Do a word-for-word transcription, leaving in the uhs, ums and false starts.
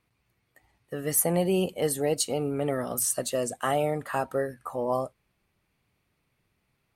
The vicinity is rich in minerals such as iron, copper, coal.